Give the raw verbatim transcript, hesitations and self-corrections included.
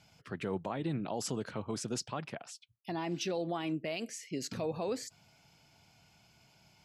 For Joe Biden, also the co-host of this podcast. And I'm Jill Wine-Banks, his co-host.